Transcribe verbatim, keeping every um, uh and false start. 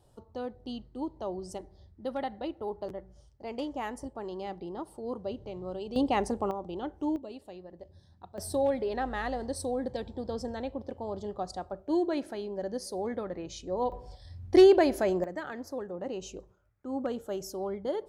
thirty-two thousand divided by total. ரெண்டையும் cancel பண்ணீங்க அப்படின்னா four by ten வரும். இதையும் கேன்சல் பண்ணோம் அப்படின்னா two by five வருது. அப்போ சோல்டு, ஏன்னா மேலே வந்து சோல்டு thirty-two thousand தானே கொடுத்துருக்கோம் ஒரிஜினல் காஸ்ட். அப்போ two by fiveங்கிறது சோல்டோட ratio, three by fiveங்கிறது அன்சோல்டோட ratio. two by five sold,